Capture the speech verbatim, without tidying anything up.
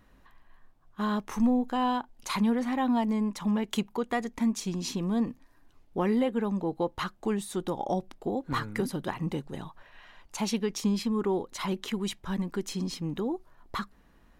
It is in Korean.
아, 부모가 자녀를 사랑하는 정말 깊고 따뜻한 진심은 원래 그런 거고 바꿀 수도 없고 바뀌어서도 안 되고요. 자식을 진심으로 잘 키우고 싶어하는 그 진심도